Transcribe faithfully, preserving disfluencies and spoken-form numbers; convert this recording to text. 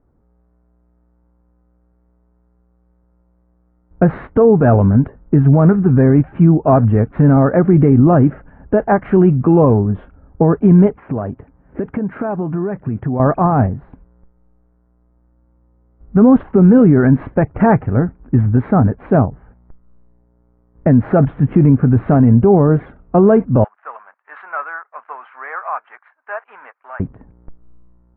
A stove element is one of the very few objects in our everyday life that actually glows or emits light that can travel directly to our eyes. The most familiar and spectacular is the sun itself. And substituting for the sun indoors, a light bulb filament is another of those rare objects that emit light.